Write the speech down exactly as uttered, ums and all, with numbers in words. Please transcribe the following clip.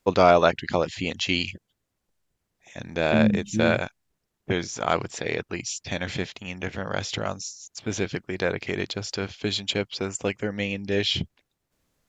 dialect, we call it Fianchi, and uh, it's Fianchi. uh, there's I would say at least ten or fifteen different restaurants specifically dedicated just to fish and chips as like their main dish.